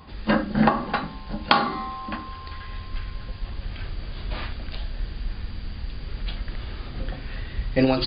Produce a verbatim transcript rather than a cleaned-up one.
And once